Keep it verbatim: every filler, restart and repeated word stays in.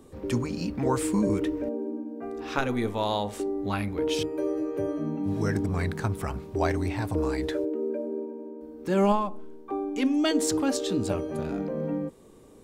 Do we eat more food? How do we evolve language? Where did the mind come from? Why do we have a mind? There are immense questions out there.